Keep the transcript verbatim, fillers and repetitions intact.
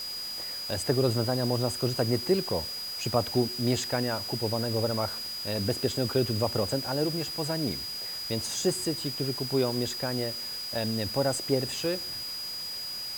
Z tego rozwiązania można skorzystać nie tylko w przypadku mieszkania kupowanego w ramach bezpiecznego kredytu dwa procent, ale również poza nim. Więc wszyscy ci, którzy kupują mieszkanie po raz pierwszy,